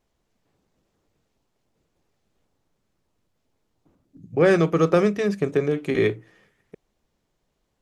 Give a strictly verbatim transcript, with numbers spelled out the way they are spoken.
Bueno, pero también tienes que entender que